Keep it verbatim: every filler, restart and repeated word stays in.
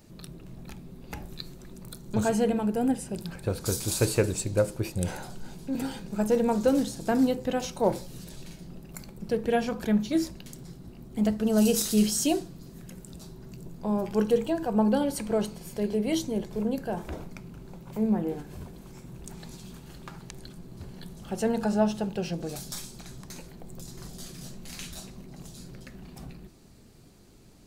Мы хотели Макдональдс сегодня. Хотел сказать, у соседа всегда вкуснее. Мы хотели Макдональдс, а там нет пирожков. Тут пирожок крем-чиз. Я так поняла, есть кей эф си, Бургер Кинг, а в Макдональдсе просто стояли вишня или клубника и малина. Хотя мне казалось, что там тоже были.